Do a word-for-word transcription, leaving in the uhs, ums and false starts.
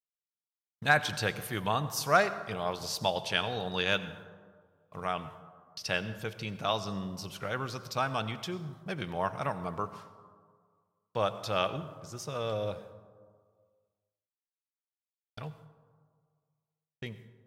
That should take a few months, right? You know, I was a small channel, only had around ten, fifteen thousand subscribers at the time on YouTube. Maybe more, I don't remember. But, uh, ooh, is this a... I don't think